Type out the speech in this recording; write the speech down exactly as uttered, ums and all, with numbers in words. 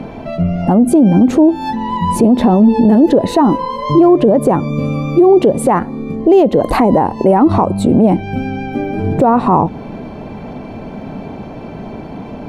能进能出，形成能者上、优者奖、庸者下、劣者汰的良好局面。抓好